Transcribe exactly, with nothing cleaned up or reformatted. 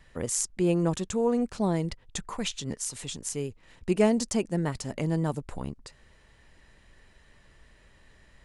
being not at all inclined to question its sufficiency, began to take the matter in another point.